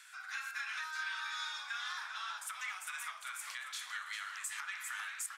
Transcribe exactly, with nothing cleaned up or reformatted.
Something else that has helped us get to where we are is having friends.